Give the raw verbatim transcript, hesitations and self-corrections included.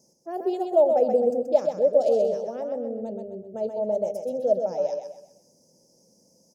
ถ้าพี่ต้องลงไปดูทุกอย่างด้วยตัวเองอะว่ามันมันไมโครแมเนจจิ้งเกินไปอะ